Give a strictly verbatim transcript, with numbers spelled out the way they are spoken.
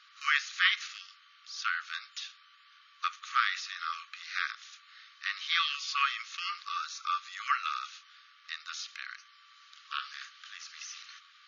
who is faithful servant of Christ in our behalf, and he also informed us of your love in the Spirit. Amen. Please be seated.